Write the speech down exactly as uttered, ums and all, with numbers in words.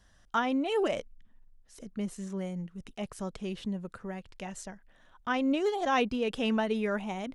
"I knew it," said Missus Lynde with the exultation of a correct guesser. "I knew that idea came out of your head.